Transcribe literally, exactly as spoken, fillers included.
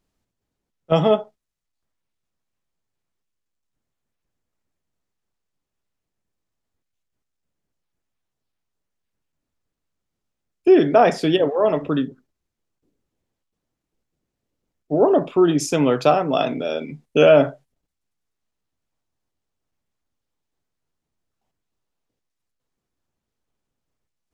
Aha. Dude, nice. So yeah, we're on a pretty we're on a pretty similar timeline then. Yeah.